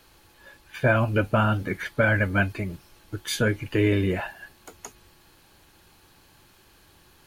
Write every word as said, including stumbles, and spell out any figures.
Found the band experimenting with psychedelia.